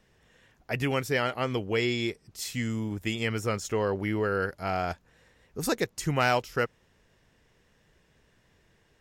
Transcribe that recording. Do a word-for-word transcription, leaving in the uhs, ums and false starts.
I did want to say on, on the way to the Amazon store, we were, uh, it was like a two mile trip.